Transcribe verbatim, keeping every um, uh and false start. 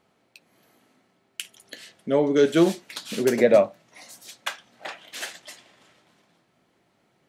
You know what we're going to do? We're going to get a